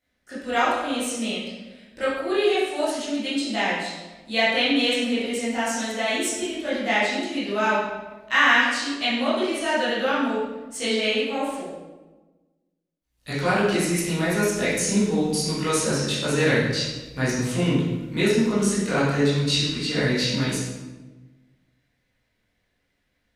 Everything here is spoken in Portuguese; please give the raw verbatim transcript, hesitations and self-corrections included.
que por autoconhecimento procure reforço de uma identidade e até mesmo representações da espiritualidade individual, a arte é mobilizadora do amor, seja ele qual for. É claro que existem mais aspectos envoltos no processo de fazer arte, mas no fundo, mesmo quando se trata de um tipo de arte mais